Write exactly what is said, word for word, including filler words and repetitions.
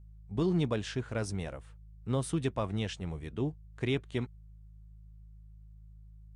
был небольших размеров, но, судя по внешнему виду, крепким